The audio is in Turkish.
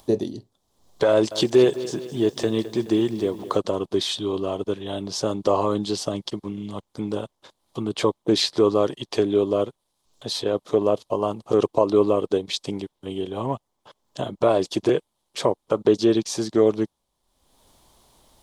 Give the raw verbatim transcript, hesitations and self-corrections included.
de değil. Belki de yetenekli değil diye bu kadar dışlıyorlardır. Yani sen daha önce sanki bunun hakkında bunu çok dışlıyorlar, iteliyorlar, şey yapıyorlar falan, hırpalıyorlar demiştin gibime geliyor ama yani belki de çok da beceriksiz gördük